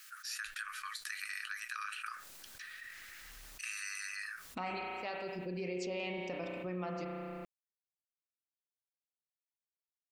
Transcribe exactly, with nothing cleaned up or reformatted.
sia il pianoforte che la chitarra. E... Ma hai iniziato tipo di recente, perché poi immagino